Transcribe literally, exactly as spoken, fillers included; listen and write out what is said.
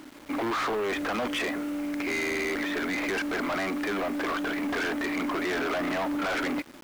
curso esta noche, que el servicio es permanente durante los trescientos sesenta y cinco días del año, las veinticuatro